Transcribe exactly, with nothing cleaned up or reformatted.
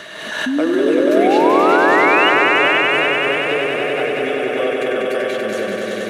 I really appreciate it.